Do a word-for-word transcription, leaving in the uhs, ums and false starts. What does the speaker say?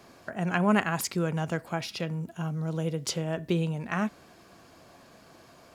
And I want to ask you another question um, related to being an actor.